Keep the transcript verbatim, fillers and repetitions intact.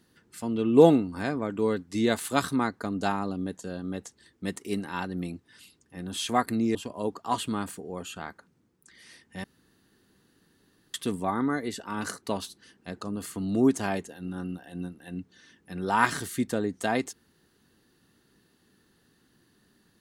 van de long, hè, waardoor het diafragma kan dalen met, uh, met, met inademing. En een zwak nier zal ook astma veroorzaken. Hè. Als het te warmer is aangetast, hè, kan de vermoeidheid en een en, en, en, en lage vitaliteit